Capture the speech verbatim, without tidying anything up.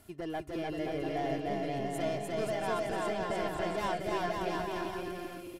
chi della T L L verrà presente fra gli altri.